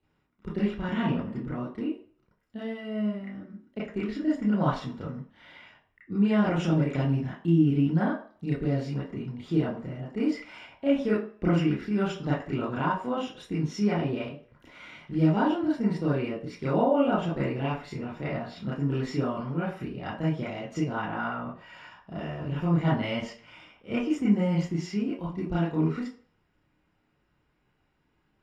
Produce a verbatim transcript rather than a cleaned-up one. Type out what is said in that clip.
που τρέχει παράλληλα με την πρώτη, ε, εκτελήσεται στην Ουάσιγκτον. Μια Ρωσοαμερικανίδα, η Ειρήνα, η οποία ζει με την χείρα μητέρα της, έχει προσληφθεί ως δακτυλογράφος στην σι άι έι. Διαβάζοντας την ιστορία της και όλα όσα περιγράφει συγγραφέας να την πλαισιώνουν, γραφεία, ταγέρ, τσιγάρα, ε, γραφομηχανές, έχεις την αίσθηση ότι παρακολουθείς